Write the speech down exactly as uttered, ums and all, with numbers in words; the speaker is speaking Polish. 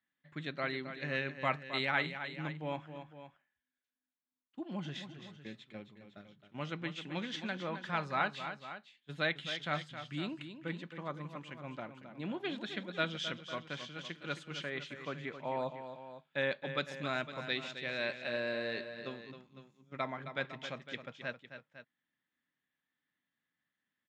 pójdzie dalej e, Bard A I, no bo tu może się coś ciekawego wydarzyć. Może być, może się nagle okazać, że za jakiś czas Bing będzie prowadzącą przeglądarkę. Nie mówię, że to się wydarzy szybko. Też rzeczy, które słyszę, jeśli chodzi o e, obecne podejście e, do, do, w ramach bety ChatGPT,